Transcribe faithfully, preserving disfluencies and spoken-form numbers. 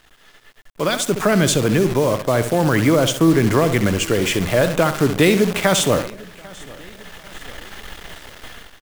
Well, that's the premise of a new book by former U S Food and Drug Administration head Doctor David Kessler.